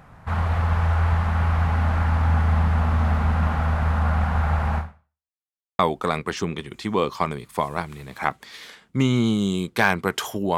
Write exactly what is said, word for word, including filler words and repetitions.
เรากำลังประชุมกันอยู่ที่ World Economic Forum เนี่ยนะครับมีการประท้วง